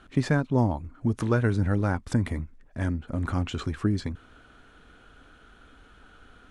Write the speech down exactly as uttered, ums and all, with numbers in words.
She sat long, with the letters in her lap, thinking, and unconsciously freezing.